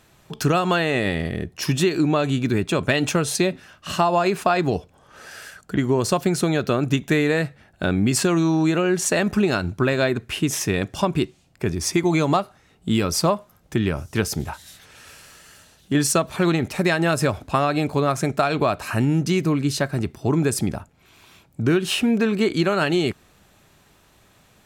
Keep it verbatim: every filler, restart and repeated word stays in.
드라마의 주제 음악이기도 했죠. 벤 찰스의 하와이 파이브 그리고 서핑송이었던 딕 데일의 미스루이를 샘플링한 블랙 아이드 피스의 펌핏까지 세 곡의 음악 이어서 들려드렸습니다. 일사팔구 님, 테디 안녕하세요. 방학인 고등학생 딸과 단지 돌기 시작한 지 보름 됐습니다. 늘 힘들게 일어나니